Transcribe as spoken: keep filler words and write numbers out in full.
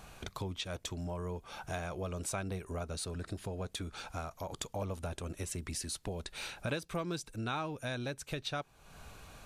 coach uh, tomorrow, uh, well on Sunday rather, so looking forward to uh, to all of that on S A B C Sport. But as promised, now uh, let's catch up